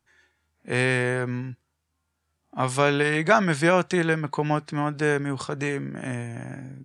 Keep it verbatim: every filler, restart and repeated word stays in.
אבל היא גם מביאה אותי למקומות מאוד מיוחדים,